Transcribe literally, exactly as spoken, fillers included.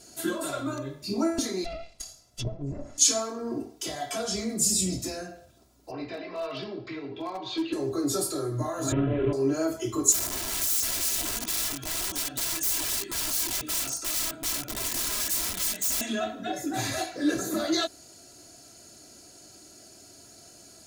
Puis moi, j'ai chum qui, quand j'ai eu dix-huit ans, on est allé manger au Peel Club. Ceux qui ont connu ça, c'est un bar sur Maisonneuve. Écoute ça. Le